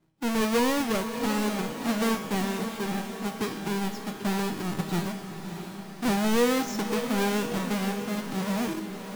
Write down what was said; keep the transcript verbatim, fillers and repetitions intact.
In a world where time and evil generation have wicked beings becoming impotent, the real superhero ability in it